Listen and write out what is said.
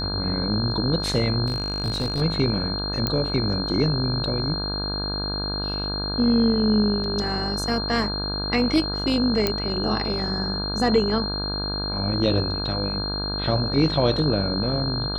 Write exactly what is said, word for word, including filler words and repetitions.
mà anh cũng ít xem xem mấy phim mà em có phim nào chỉ anh coi với. Ừm, à, sao ta? Anh thích phim về thể loại à, gia đình không? Ờ, gia đình thì thôi, không ý thôi, tức là nó